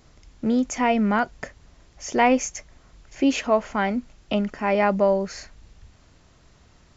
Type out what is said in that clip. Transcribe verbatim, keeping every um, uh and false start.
Mee Tai Mak Sliced Fish Hor Fun and Kaya Balls